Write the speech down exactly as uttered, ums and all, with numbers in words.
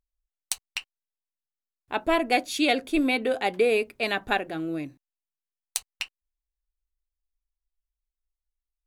Apar gachiel kimedo adek en apar gang'wen.